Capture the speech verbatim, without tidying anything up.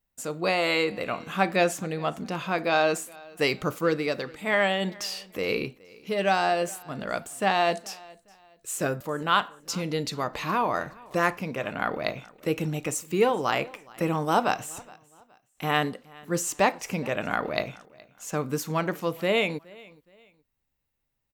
away. They don't hug us when we want them to hug us. They prefer the other parent. They hit us when they're upset. So if we're not tuned into our power, that can get in our way. They can make us feel like they don't love us. And respect can get in our way. So this wonderful thing,